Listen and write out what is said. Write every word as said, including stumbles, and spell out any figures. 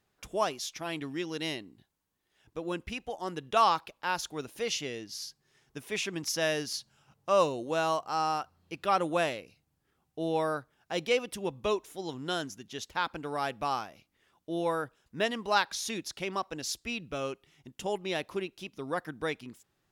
twice trying to reel it in. But when people on the dock ask where the fish is, the fisherman says, oh, well, uh, it got away. Or, I gave it to a boat full of nuns that just happened to ride by. Or, men in black suits came up in a speedboat and told me I couldn't keep the record-breaking